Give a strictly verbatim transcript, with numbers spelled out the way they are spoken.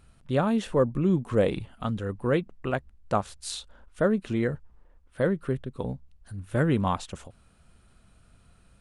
The eyes were blue-grey under great black tufts, very clear, very critical, and very masterful.